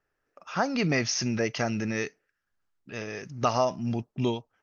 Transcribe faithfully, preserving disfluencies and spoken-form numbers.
Hangi mevsimde kendini e, daha mutlu